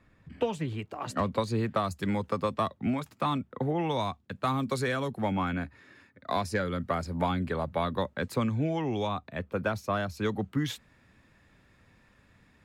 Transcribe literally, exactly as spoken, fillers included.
tosi hitaasti. On tosi hitaasti, mutta tota, muista tämä on hullua, että tämä on tosi elokuvamainen asia ylempäänsä vankilapaako. Että se on hullua, että tässä ajassa joku pystyy